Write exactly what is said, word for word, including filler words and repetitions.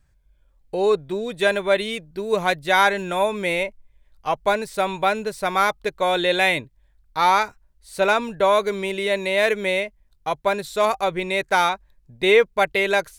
ओ दू जनवरी दू हजार नओमे, अपन सम्बन्ध समाप्त कऽ लेलनि आ स्लमडॉग मिलियनेयरमे अपन सह अभिनेता देव पटेलक